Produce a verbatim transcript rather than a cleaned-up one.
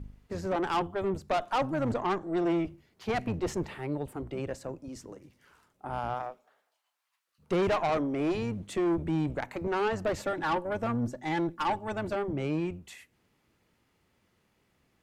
This is on algorithms, but algorithms aren't really, can't be disentangled from data so easily. Uh, data are made to be recognized by certain algorithms, and algorithms are made